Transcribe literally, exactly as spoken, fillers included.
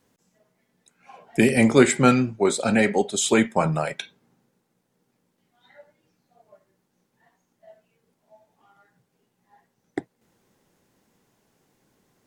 The Englishman was unable to sleep one night.